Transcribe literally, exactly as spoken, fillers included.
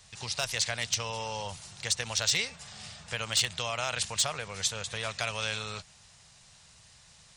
circunstancias que han hecho que estemos así, pero me siento ahora responsable porque estoy, estoy al cargo del